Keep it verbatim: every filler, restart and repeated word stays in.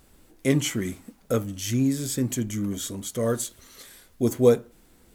entry of Jesus into Jerusalem starts with what